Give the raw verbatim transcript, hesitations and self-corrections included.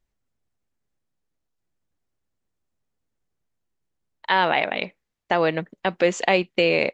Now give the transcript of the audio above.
Ah, vaya, vaya. Está bueno. Ah, pues ahí te,